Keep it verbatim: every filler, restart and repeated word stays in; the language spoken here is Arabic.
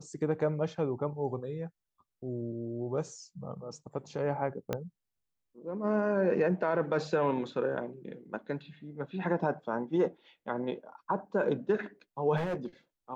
بس كده كام مشهد وكام اغنيه وبس، ما, ما استفدتش اي حاجه، فاهم؟ ما يعني انت عارف بقى السينما المصريه يعني ما كانش فيه، ما فيش حاجات هادفه يعني في، يعني حتى الضحك هو هادف،